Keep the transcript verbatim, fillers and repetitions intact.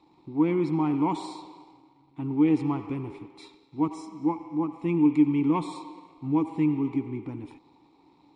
where is my loss and where's my benefit? What's, what, what thing will give me loss and what thing will give me benefit?